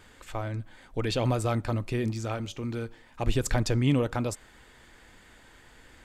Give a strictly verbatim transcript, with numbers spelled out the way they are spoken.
fallen. Oder ich auch mal sagen kann, okay, in dieser halben Stunde habe ich jetzt keinen Termin oder kann das